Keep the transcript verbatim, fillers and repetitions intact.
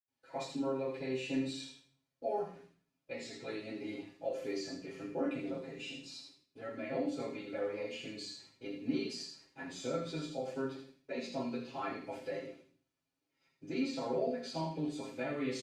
customer locations, or basically in the office and different working locations. There may also be variations in needs and services offered based on the time of day. These are all examples of various